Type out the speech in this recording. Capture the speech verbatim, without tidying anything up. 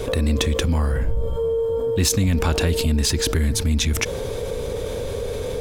and into tomorrow. Listening and partaking in this experience means you've